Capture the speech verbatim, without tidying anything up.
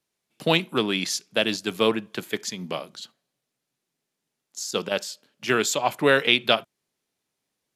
point release that is devoted to fixing bugs. So that's Jira Software eight point